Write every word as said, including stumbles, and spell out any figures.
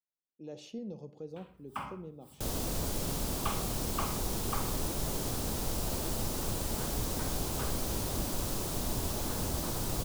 La Chine représente le premier marché.